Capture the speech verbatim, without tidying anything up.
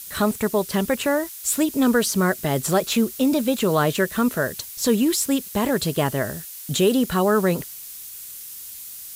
Comfortable temperature? Sleep Number Smart Beds let you individualize your comfort so you sleep better together. J D Power ranked